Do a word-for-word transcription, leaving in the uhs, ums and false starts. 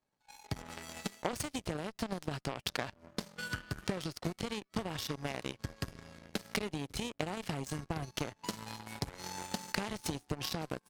Osjedite leto na dva točka. Peugeot skuteri po vašoj meri. Krediti Raiffeisen banke. Car System Šabac.